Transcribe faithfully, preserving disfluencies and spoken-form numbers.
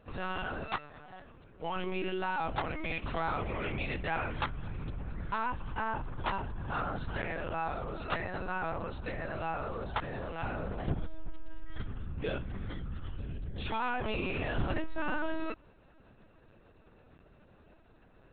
Wanted me to lie, wanted me to cry, wanted me to die. I, I, I, I'm staying alive, I'm staying alive, I'm staying alive, I'm staying alive. Yeah. Try me a hundred times.